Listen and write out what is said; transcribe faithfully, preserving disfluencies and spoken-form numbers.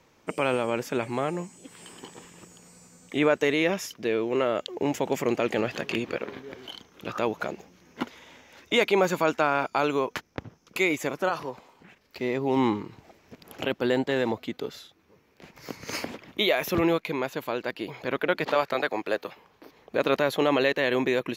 Para lavarse las manos. Y baterías de una, un foco frontal que no está aquí, pero lo está buscando. Y aquí me hace falta algo que Iser trajo, que es un repelente de mosquitos. Y ya, eso es lo único que me hace falta aquí, pero creo que está bastante completo. Voy a tratar de hacer una maleta y haré un video exclusivo.